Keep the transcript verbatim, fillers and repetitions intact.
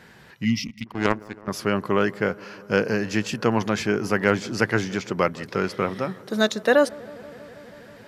Już czekujących na swoją kolejkę e, e, dzieci, to można się zagazić, zakazić jeszcze bardziej. To jest prawda? To znaczy teraz